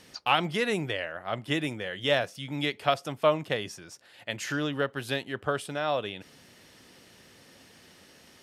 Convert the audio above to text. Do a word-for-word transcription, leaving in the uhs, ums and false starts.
I'm getting there. I'm getting there. Yes, you can get custom phone cases and truly represent your personality. And